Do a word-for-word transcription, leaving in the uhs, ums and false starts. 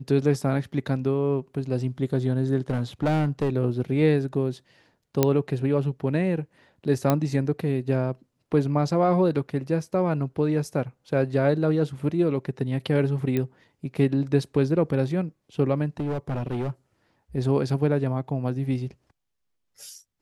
Entonces le estaban explicando pues las implicaciones del trasplante, los riesgos, todo lo que eso iba a suponer. Le estaban diciendo que ya pues más abajo de lo que él ya estaba no podía estar. O sea, ya él había sufrido lo que tenía que haber sufrido y que él después de la operación solamente iba para arriba. Eso, esa fue la llamada como más difícil.